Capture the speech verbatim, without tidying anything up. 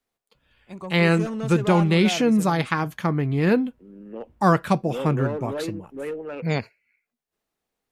And no the donations I have coming in no, are a couple no, hundred no, bucks no hay, a month. No hay una, mm.